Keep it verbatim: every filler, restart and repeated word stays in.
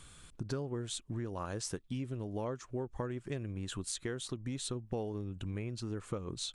The Delawares realized that even a large war party of enemies would scarcely be so bold in the domains of their foes.